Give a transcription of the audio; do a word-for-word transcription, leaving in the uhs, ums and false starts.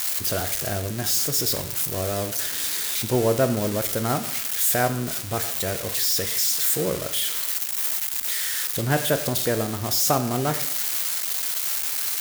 kontrakt även nästa säsong, varav båda målvakterna, fem backar och sex forwards. De här tretton spelarna har sammanlagt